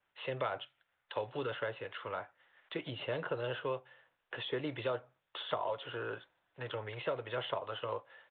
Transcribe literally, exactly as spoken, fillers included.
先把头部的衰减出来。就以前可能说学历比较少，就是那种名校的比较少的时候，